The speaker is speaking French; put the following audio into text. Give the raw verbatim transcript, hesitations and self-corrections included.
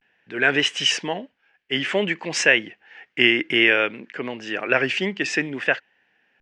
de l'investissement et ils font du conseil. Et, et euh, comment dire, Larry Fink essaie de nous faire